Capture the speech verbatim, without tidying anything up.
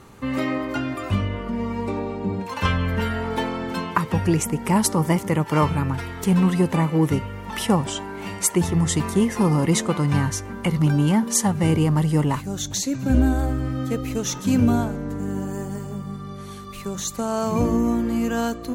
Αποκλειστικά στο δεύτερο πρόγραμμα, καινούριο τραγούδι. Ποιος? Στίχη μουσική Θοδωρής Κοτονιάς. Ερμηνεία Σαβέρια Μαριολά. Ποιος ξύπνα και ποιος κοιμάται, ποιος τα όνειρα του